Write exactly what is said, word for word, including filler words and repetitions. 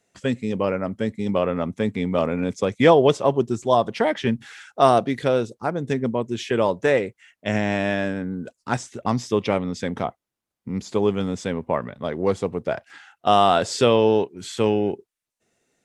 thinking about it. I'm thinking about it. I'm thinking about it. And it's like, yo, what's up with this law of attraction? Uh, because I've been thinking about this shit all day, and I st- I'm still driving the same car. I'm still living in the same apartment. Like, what's up with that? Uh, so, so